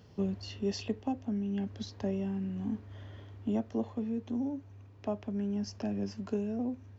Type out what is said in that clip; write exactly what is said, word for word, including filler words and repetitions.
Если папа меня постоянно, я плохо веду, папа меня ставит в гэ эл,